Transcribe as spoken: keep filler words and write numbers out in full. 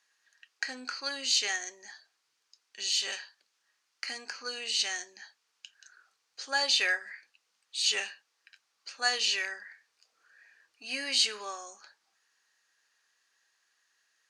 conclusion, j, conclusion, pleasure, j, pleasure, usual,